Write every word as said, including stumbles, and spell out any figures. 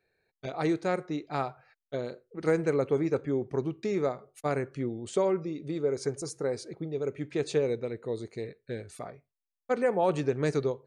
eh, aiutarti a eh, rendere la tua vita più produttiva, fare più soldi, vivere senza stress e quindi avere più piacere dalle cose che eh, fai. Parliamo oggi del metodo